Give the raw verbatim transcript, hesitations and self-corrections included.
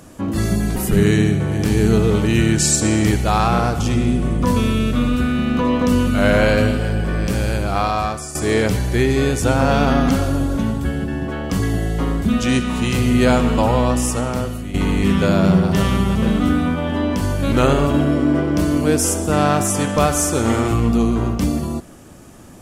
Felicidade é a certeza de que a nossa vida não está se passando